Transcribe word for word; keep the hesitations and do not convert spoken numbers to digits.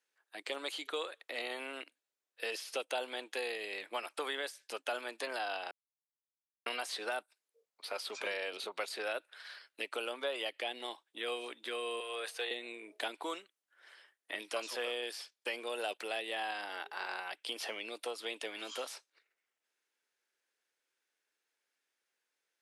Aquí en México en es totalmente, bueno, tú vives totalmente en la en una ciudad, o sea, super sí. super ciudad de Colombia, y acá no. Yo yo estoy en Cancún, entonces super. Tengo la playa a quince minutos, veinte minutos.